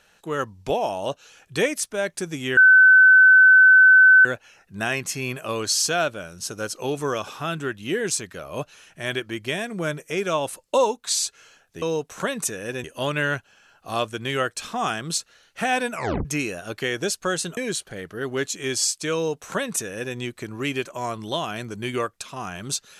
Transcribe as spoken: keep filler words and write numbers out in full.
Square ball dates back to the year nineteen oh seven, so that's over a hundred years ago, and it began when Adolph Oakes, the printed and the owner of the New York Times, had an idea. Okay, this person newspaper, which is still printed and you can read it online, the New York Times,